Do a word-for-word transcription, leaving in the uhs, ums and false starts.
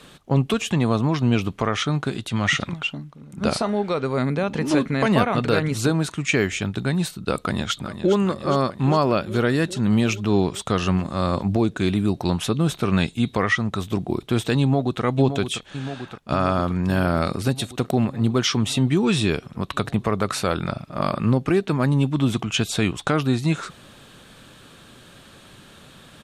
Он точно невозможен между Порошенко и Тимошенко. Тимошенко да. Ну, самоугадываемый, да, отрицательная ну, понятно, пара, антагонисты. Да, взаимоисключающие антагонисты, да, конечно. конечно Он конечно, конечно. маловероятен между, скажем, Бойко или Вилкулом с одной стороны и Порошенко с другой. То есть они могут работать, и могут, и могут, знаете, в таком небольшом симбиозе, вот как ни парадоксально, но при этом они не будут заключать союз. Каждый из них